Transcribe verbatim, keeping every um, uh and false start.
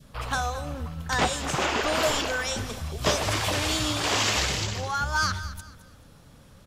Cone ice flavoring with cream. Voila!